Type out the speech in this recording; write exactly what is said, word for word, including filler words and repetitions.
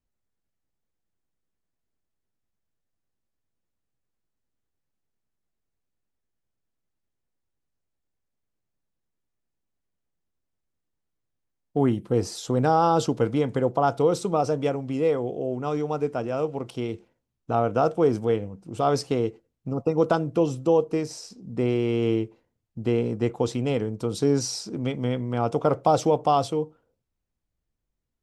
Uy, pues suena súper bien, pero para todo esto me vas a enviar un video o un audio más detallado porque la verdad, pues bueno, tú sabes que no tengo tantos dotes de, de, de cocinero, entonces me, me, me va a tocar paso a paso.